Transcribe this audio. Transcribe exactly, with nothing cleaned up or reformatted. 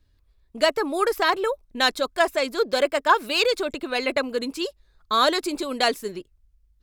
గత మూడుసార్లు నా చొక్కా సైజు దొరకక వేరే చోటికి వెళ్ళటం గురించి ఆలోచించి ఉండాల్సింది.